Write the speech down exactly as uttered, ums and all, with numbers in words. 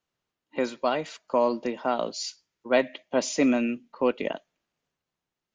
His wife called the house Red Persimmon Courtyard.